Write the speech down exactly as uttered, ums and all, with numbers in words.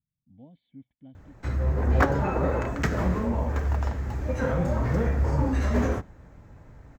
boss Swift plastic